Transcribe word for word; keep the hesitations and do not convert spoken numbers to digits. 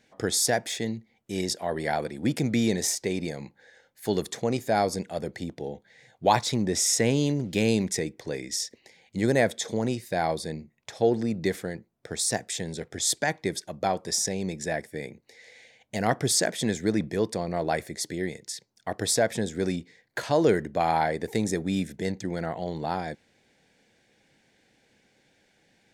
Perception is our reality. We can be in a stadium full of twenty thousand other people watching the same game take place, and you're going to have twenty thousand totally different perceptions or perspectives about the same exact thing. And our perception is really built on our life experience. Our perception is really colored by the things that we've been through in our own lives.